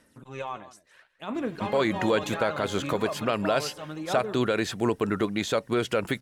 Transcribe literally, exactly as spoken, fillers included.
Poin dua juta kasus COVID sembilan belas, satu dari sepuluh penduduk di South Wales dan Victoria